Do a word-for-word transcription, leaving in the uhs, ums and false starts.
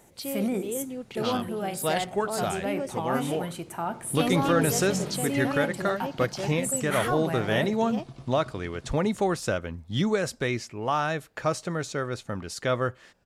Feliz, the one who I slash said courtside to learn more. When she talks. Looking for an assist with your credit card, but can't get a hold of anyone? Luckily, with twenty-four seven U S based live customer service from Discover,